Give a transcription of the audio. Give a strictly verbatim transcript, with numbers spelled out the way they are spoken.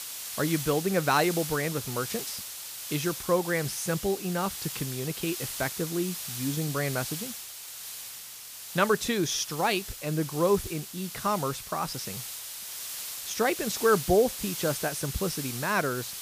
Are you building a valuable brand with merchants? Is your program simple enough to communicate effectively using brand messaging? Number two, Stripe and the growth in e-commerce processing. Stripe and Square both teach us that simplicity matters,